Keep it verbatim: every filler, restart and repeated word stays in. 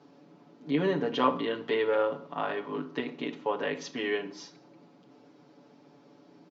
Even if the job didn't pay well, I would take it for the experience.